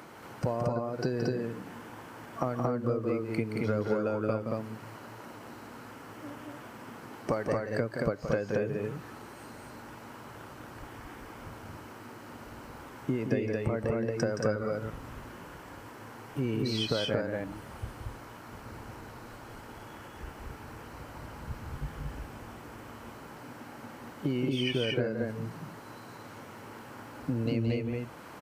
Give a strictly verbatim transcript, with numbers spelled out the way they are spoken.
பார்த்து அனுபவிக்கின்ற உலகம் படைக்கப்பட்டது. இதை படைத்தவர் ஈஸ்வரன். ஈஸ்வரன் நிமித்த